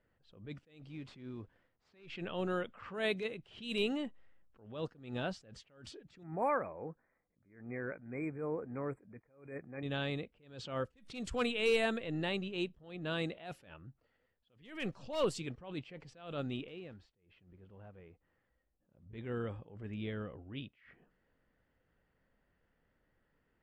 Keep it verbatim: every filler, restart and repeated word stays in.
So a big thank you to station owner Craig Keating for welcoming us. That starts tomorrow. If you're near Mayville, North Dakota, ninety-nine K M S R, fifteen twenty A M and ninety-eight point nine F M. So if you're even close, you can probably check us out on the A M station because it'll have a, a bigger over-the-air reach.